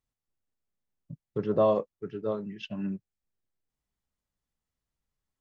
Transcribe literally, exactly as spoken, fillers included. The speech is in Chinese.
不知道不知道女生